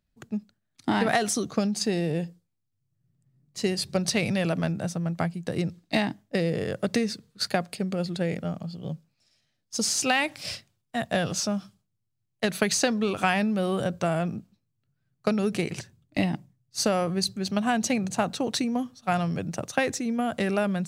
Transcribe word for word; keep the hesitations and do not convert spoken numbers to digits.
den. Nej. Det var altid kun til, til spontane, eller man, altså man bare gik derind. Ja. Øh, og det skabte kæmpe resultater, og så videre. Så Slack er altså at for eksempel regne med, at der går noget galt. Ja. Så hvis, hvis man har en ting, der tager to timer, så regner man med, at den tager tre timer, eller man